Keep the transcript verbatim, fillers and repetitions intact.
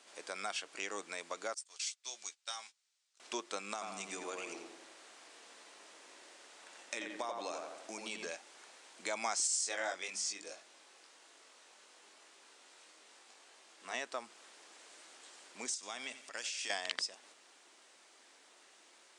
Это наше природное богатство, что бы там кто-то нам не говорил. El Pablo Unida, Jamás será vencida. На этом мы с вами прощаемся.